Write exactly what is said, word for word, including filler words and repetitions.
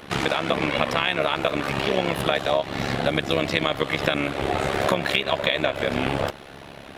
mit anderen Parteien oder anderen Regierungen vielleicht auch, damit so ein Thema wirklich dann konkret auch geändert wird.